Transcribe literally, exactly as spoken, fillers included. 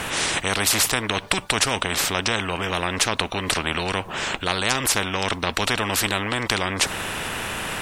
e resistendo a tutto ciò che il flagello aveva lanciato contro di loro, l'alleanza e l'Orda poterono finalmente lanciare